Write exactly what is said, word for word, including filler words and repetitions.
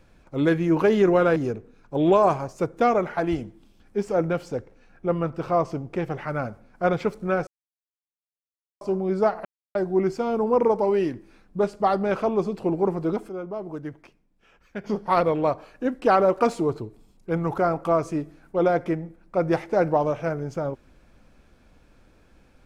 الذي يغير ولا يغير، الله الستار الحليم. اسأل نفسك لما انت خاصم كيف الحنان. انا شفت ناس خاصم ويزعق ولسانه مرة طويل، بس بعد ما يخلص يدخل غرفته يقفل الباب ويقعد يبكي سبحان الله، يبكي على قسوته انه كان قاسي، ولكن قد يحتاج بعض الاحيان الانسان